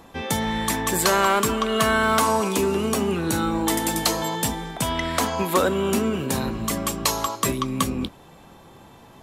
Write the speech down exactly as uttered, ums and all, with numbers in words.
gian lao những lòng vẫn